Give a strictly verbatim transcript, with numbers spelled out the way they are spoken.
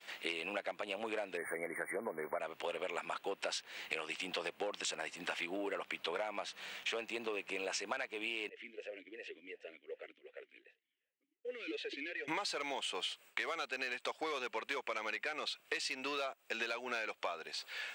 en una campaña muy grande de señalización donde van a poder ver las mascotas en los distintos deportes, en las distintas figuras, los pictogramas. Yo entiendo de que en la semana que viene, fin de la semana que viene, se comienzan a colocar todos los carteles. Uno de los escenarios más hermosos que van a tener estos Juegos Deportivos Panamericanos es sin duda el de Laguna de los Padres.